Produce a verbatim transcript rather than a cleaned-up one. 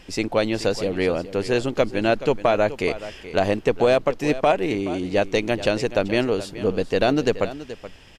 cinco años hacia arriba. Entonces es un campeonato para que la gente pueda participar y ya tengan chance también los, los veteranos de participar.